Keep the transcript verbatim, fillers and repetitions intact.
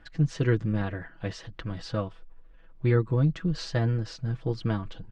Let's consider the matter, I said to myself. We are going to ascend the Sneffels mountain.